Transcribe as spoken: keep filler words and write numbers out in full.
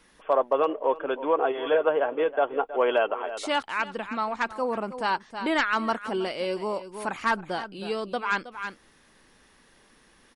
fara badan oo kala duwan ayay leedahay ahmiyadaasna way leedahay. Sheekh Cabdiraxmaan, waxaad ka warantaa dhinaca marka la eego farxadda iyo dabcan